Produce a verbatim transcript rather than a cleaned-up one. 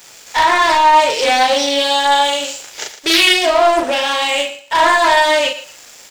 I, I, I, be alright. I